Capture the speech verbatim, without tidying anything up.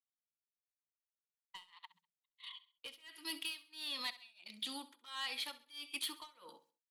এছাড়া তুমি কি এমনি মানে জুট বা এসব দিয়ে কিছু করো?